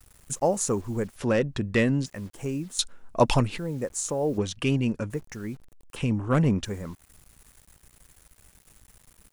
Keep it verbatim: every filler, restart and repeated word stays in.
also who had fled to dens and caves, upon hearing that Saul was gaining a victory, came running to him.